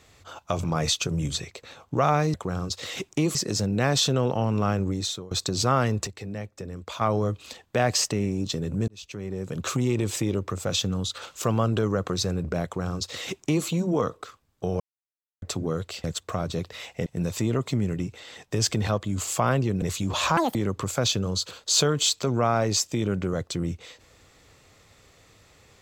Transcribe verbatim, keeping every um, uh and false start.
of Maestro Music. Rise Grounds is a national online resource designed to connect and empower backstage and administrative and creative theater professionals from underrepresented backgrounds. If you work or to work next project in the theater community, this can help you find your. If you hire theater professionals, search the Rise Theater Directory